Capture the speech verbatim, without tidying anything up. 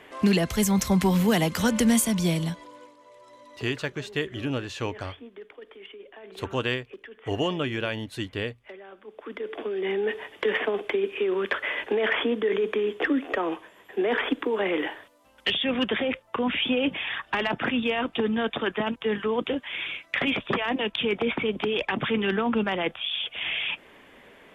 Nous la présenterons pour vous à la grotte de Massabielle. 定着しているのでしょうか。そこでお盆の由来について Elle a beaucoup de problèmes de santé et autres. Merci de l'aider tout le temps. Merci pour elle. Je voudrais confier à la prière de Notre-Dame de Lourdes, Christiane, qui est décédée après une longue maladie.